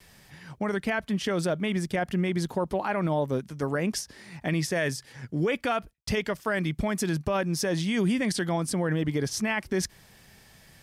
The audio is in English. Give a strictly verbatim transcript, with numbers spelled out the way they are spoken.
One of their captains shows up. Maybe he's a captain, maybe he's a corporal. I don't know all the, the, the ranks. And he says, wake up, take a friend. He points at his bud and says, you. He thinks they're going somewhere to maybe get a snack. This